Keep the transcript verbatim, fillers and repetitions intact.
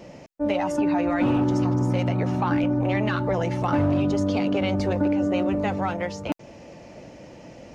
They ask you how you are, you just have to say that you're fine when you're not really fine, but you just can't get into it because they would never understand.